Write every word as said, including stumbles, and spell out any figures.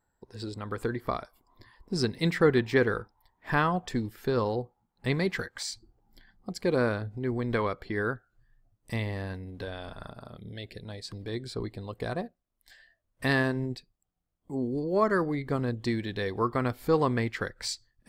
This is number thirty-five. This is an intro to Jitter, how to fill a matrix. Let's get a new window up here and uh, make it nice and big so we can look at it. And what are we going to do today? We're going to fill a matrix.